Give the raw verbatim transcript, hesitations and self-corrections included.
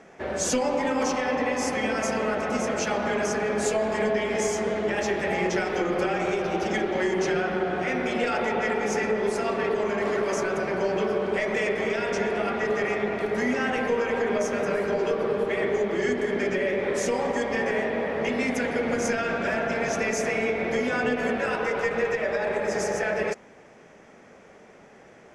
Son güne hoş geldiniz. Dünya Salon Atletizm Şampiyonası'nın son günündeyiz. Gerçekten heyecan dorukta. İlk iki gün boyunca hem milli atletlerimizin ulusal rekorları kırmasına tanık olduk, hem de dünya çapında atletlerin dünya rekorları kırmasına tanık olduk. Ve bu büyük günde de, son günde de milli takımımıza verdiğiniz desteği dünyanın ünlü atletlerine de verdiğinizi sizlerden